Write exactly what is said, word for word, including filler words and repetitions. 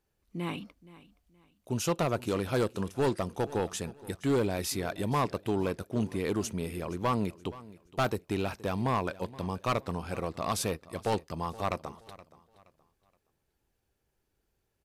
Näin. Kun sotaväki oli hajottanut Voltan kokouksen ja työläisiä ja maalta tulleita kuntien edusmiehiä oli vangittu, päätettiin lähteä maalle ottamaan kartanoherroilta aseet ja polttamaan kartanot.